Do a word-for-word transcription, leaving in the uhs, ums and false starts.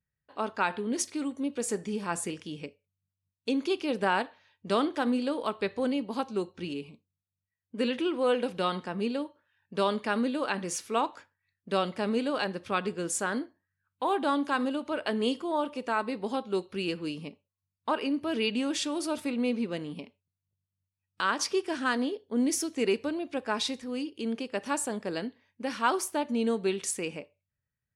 और कार्टूनिस्ट के रूप में प्रसिद्धि हासिल की है। इनके किरदार डॉन कैमिलो और पेपोने बहुत लोकप्रिय हैं। The little world of dawn Camillo, don Camillo and his flock, don Camillo and the prodigal सन और डॉन कैमिलो पर अनेकों और किताबें बहुत लोकप्रिय हुई हैं और इन पर रेडियो शोज और फिल्में भी बनी हैं। आज की कहानी उन्नीस सौ तिरपन में प्रकाशित हुई इनके कथा संकलन the house that Nino built से है।